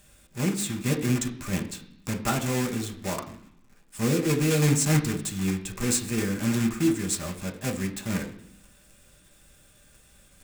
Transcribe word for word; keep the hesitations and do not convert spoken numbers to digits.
Once you get into print, the battle is won, for it will be an incentive to you to persevere and improve yourself at every turn.